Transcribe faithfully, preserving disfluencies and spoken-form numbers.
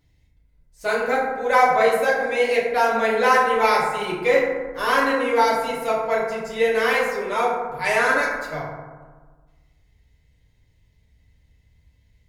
संघक पूरा बैसक में एकटा महिला निवासीक आन निवासी सब पर चिचियेनाइ सुनब भयानक छल।